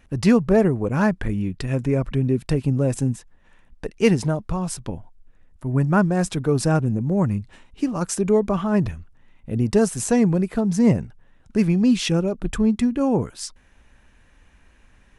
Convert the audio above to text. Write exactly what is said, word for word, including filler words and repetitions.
A deal better would I pay you to have the opportunity of taking lessons, but it is not possible. For when my master goes out in the morning, he locks the door behind him, and he does the same when he comes in, leaving me shut up between two doors."